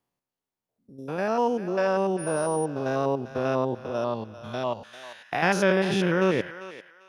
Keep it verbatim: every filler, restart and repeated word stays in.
Well, well, well, well, well, well, well. As I mentioned earlier,